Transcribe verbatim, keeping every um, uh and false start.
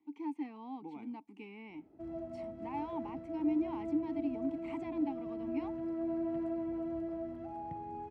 그렇게 하세요. 뭐가요? 기분 나쁘게. 참, 나요 마트 가면요 아줌마들이 연기 다 잘한다 그러거든요.